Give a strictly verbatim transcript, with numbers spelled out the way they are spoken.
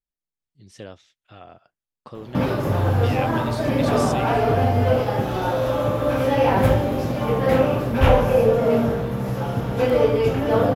instead of uh, column. Yeah, but it's, it's just safe.